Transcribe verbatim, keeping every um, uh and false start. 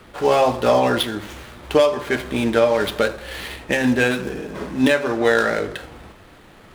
twelve dollars or twelve or fifteen dollars, but and uh, never wear out.